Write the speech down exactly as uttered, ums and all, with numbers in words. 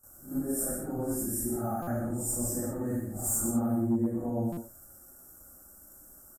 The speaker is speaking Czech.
nebesajíkovou sesi a jako vlastně jako je zkoumání jako